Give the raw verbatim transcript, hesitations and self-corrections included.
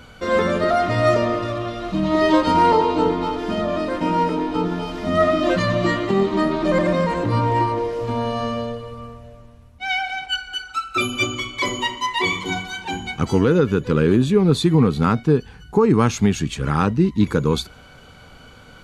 Ako gledate televiziju, onda sigurno znate koji vaš mišić radi i kad ostane